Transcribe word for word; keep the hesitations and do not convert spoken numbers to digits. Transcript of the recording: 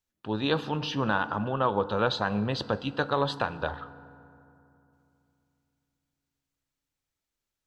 Podia funcionar amb una gota de sang més petita que l'estàndard.